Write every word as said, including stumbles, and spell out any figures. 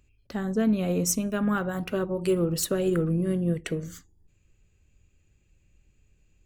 Tanzania y'esingamu abantu aboogera Oluswayiri olunyoonyootovu.